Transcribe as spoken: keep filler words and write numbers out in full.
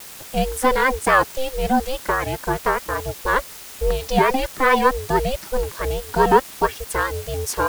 एकजना जाति विरोधी कार्यकर्ताका रूपमा मिडियाले प्राय दलित हुन् भने गलत पहिचान दिन्छ।